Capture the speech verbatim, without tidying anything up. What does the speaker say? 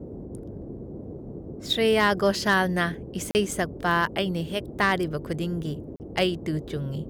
ꯁ꯭ꯔꯦꯌꯥ ꯘꯣꯁꯥꯜꯅ ꯏꯁꯩ ꯁꯛꯄ ꯑꯩꯅ ꯍꯦꯛ ꯇꯥꯔꯤꯕ ꯈꯨꯗꯤꯡꯒꯤ ꯑꯩ ꯇꯨ ꯆꯨꯡꯏ꯫